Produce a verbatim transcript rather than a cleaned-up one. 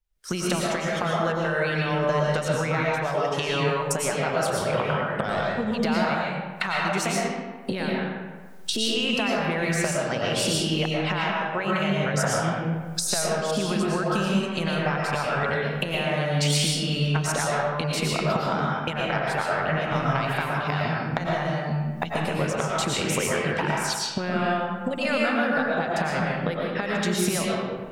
please don't drink hard liquor, you know, that doesn't react well with you. So yeah, that was really hard. But he died. How did you say? Yeah. He died very suddenly. He had a brain aneurysm. So he was working in our backyard, and he passed out into a coma in our backyard, and my mom and I found him. And then I think it was about two days later he passed. Well, what do you remember about that time? Like, how did you feel?